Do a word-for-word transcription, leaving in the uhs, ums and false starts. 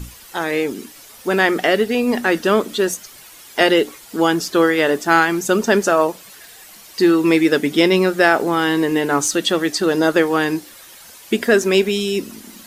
I, when I'm editing, I don't just edit one story at a time. Sometimes I'll do maybe the beginning of that one and then I'll switch over to another one because maybe